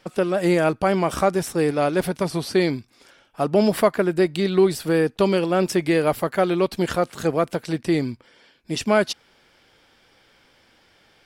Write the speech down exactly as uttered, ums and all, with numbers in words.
אלפיים ואחת עשרה לאלפת הסוסים. האלבום הופק על ידי גיל לואיס ותומר לנציגר, הפקה ללא תמיכת חברת תקליטים. נשמע את